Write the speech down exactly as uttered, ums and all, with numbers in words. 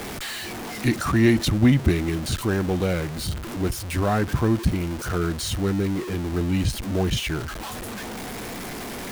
It creates weeping in scrambled eggs, with dry protein curds swimming in released moisture.